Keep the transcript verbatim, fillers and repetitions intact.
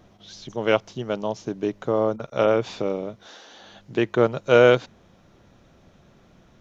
C'est converti, maintenant c'est bacon, œuf, euh, bacon, œuf,